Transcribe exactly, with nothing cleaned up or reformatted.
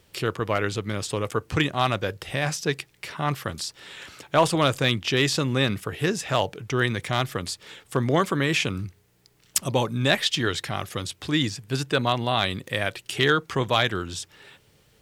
Care Providers of Minnesota for putting on a fantastic conference. I also want to thank Jason Lynn for his help during the conference. For more information about next year's conference, please visit them online at care providers